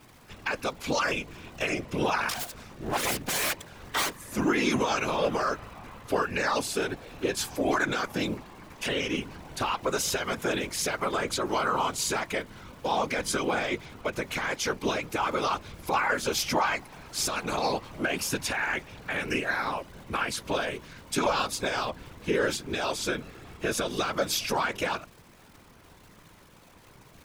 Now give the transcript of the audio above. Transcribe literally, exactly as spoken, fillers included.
At the plate, a blast. Right back. A three-run homer for Nelson. It's four to nothing. Katie, top of the seventh inning, seven legs, a runner on second. Ball gets away, but the catcher, Blake Davila, fires a strike. Sutton Hole makes the tag and the out. Nice play. Two outs now. Here's Nelson, his eleventh strikeout